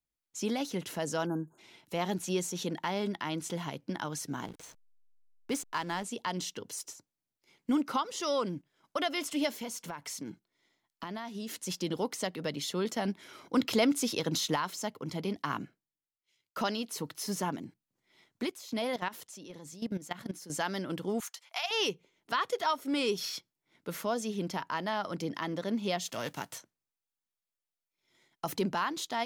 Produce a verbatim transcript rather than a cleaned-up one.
Sie lächelt versonnen, während sie es sich in allen Einzelheiten ausmalt. Bis Anna sie anstupst. »Nun komm schon! Oder willst du hier festwachsen?« Anna hieft sich den Rucksack über die Schultern und klemmt sich ihren Schlafsack unter den Arm. Conny zuckt zusammen. Blitzschnell rafft sie ihre sieben Sachen zusammen und ruft, »Ey, wartet auf mich!« bevor sie hinter Anna und den anderen herstolpert. Auf dem Bahnsteig